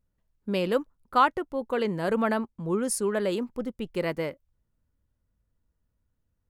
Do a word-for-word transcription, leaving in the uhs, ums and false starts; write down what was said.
மேலும் காட்டுப்பூக்களின் நறுமணம் முழு சூழலையும் புதுப்பிக்கிறது.